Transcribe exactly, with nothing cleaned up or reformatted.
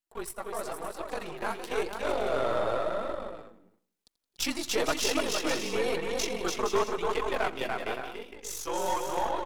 questa cosa molto carina che uh, ci diceva cinque alimenti, cinque prodotti che veramente sono